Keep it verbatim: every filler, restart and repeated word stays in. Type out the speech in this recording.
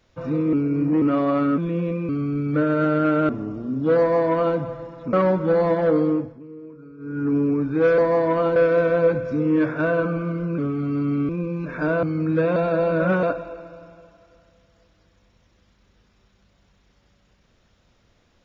مما الله تضع كل ذات حمل حملها